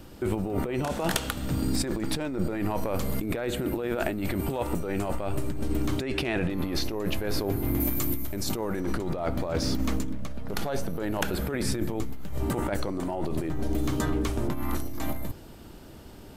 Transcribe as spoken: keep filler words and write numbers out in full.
Movable bean hopper. Simply turn the bean hopper engagement lever and you can pull off the bean hopper, decant it into your storage vessel and store it in a cool, dark place. To replace the bean hopper is pretty simple. Put back on the moulded lid.